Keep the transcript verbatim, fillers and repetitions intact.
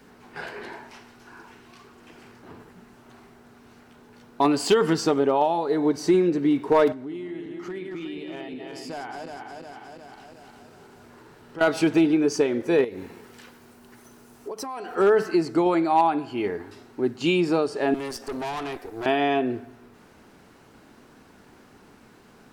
On the surface of it all, it would seem to be quite weird, creepy, and sad. Perhaps you're thinking the same thing. What on earth is going on here with Jesus and this demonic man?